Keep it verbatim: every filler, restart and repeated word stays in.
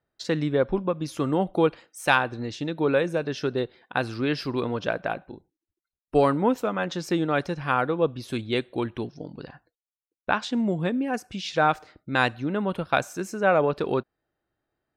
لیورپول با بیست و نه گل صدرنشین گلای زده شده از روی شروع مجدد بود. بورنموث و منچستر یونایتد هر دو با بیست و یک گل دوم بودند. بخش مهمی از پیشرفت مدیون متخصص ضربات اوت